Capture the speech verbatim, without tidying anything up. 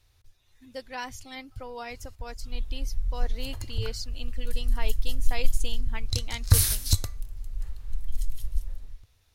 The grassland provides opportunities for recreation, including hiking, sightseeing, hunting, and fishing.